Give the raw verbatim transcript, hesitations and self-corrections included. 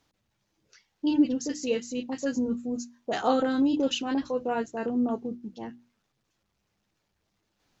این ویروس سیاسی پس از نفوذ به آرامی دشمن خود را از درون نابود می‌کرد.